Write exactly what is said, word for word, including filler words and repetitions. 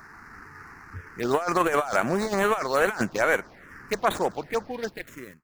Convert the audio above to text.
Eduardo Guevara. Muy bien, Eduardo, adelante. A ver, ¿qué pasó? ¿Por qué ocurre este accidente?